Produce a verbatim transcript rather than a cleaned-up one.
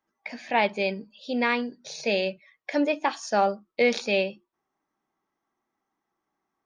cyffredin, hunain, lle, cymdeithasol, y lle.